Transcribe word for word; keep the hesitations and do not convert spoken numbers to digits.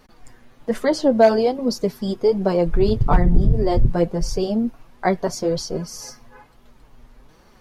The first rebellion was defeated by a great army led by the same Artaxerxes.